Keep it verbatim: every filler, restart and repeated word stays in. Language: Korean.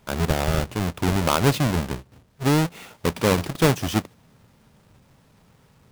아니라 좀 돈이 많으신 분들이 어떤 특정 주식